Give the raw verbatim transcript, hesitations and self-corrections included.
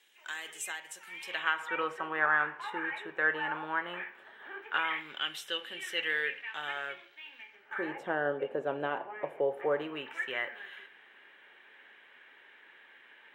I decided to come to the hospital somewhere around two, two thirty in the morning. Um, I'm still considered uh, preterm because I'm not a full forty weeks yet.